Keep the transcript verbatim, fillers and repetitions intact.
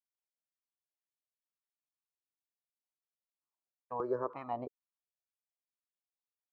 तो यहाँ पे मैंने